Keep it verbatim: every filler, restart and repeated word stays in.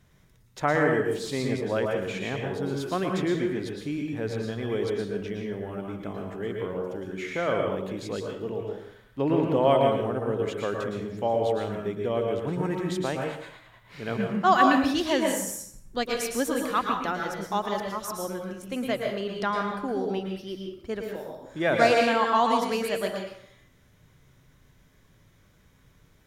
tired of seeing his life in shambles. And it's funny, too, because Pete has in many ways been the junior wannabe Don Draper all through the show. Like, he's like the little, the little dog in Warner Brothers cartoon who falls around the big dog and goes, what do you want to do, Spike? You know? Oh, I mean, Pete has, like, explicitly copied Don as often as possible. And these things that made Don cool made Pete pitiful. Yes. Right? And all, all these ways that, like...